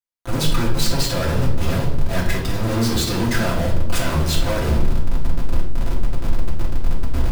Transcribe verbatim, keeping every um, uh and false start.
This previously started, you know, after ten days of steady travel, found this party.